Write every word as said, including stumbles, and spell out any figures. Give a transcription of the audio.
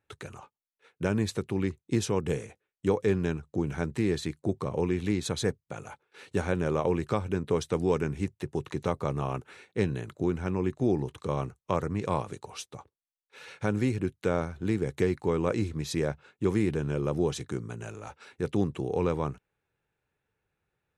sotkena. Danista tuli iso D, jo ennen kuin hän tiesi, kuka oli Liisa Seppälä, ja hänellä oli kahdentoista vuoden hittiputki takanaan ennen kuin hän oli kuullutkaan Armi Aavikosta. Hän viihdyttää live-keikoilla ihmisiä jo viidennellä vuosikymmenellä ja tuntuu olevan